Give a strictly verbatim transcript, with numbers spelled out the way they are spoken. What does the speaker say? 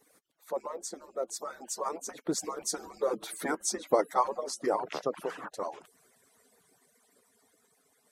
Von neunzehnhundertzweiundzwanzig bis neunzehnhundertvierzig war Kaunas die Hauptstadt von Litauen.